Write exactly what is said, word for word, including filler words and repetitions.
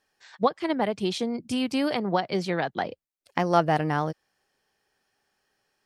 What kind of meditation do you do, and what is your red light? I love that analogy.